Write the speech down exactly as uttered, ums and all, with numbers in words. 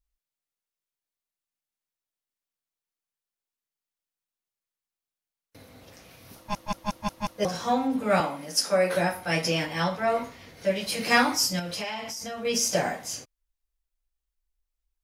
It's Homegrown. It's choreographed by Dan Albro. thirty-two counts, no tags, no restarts.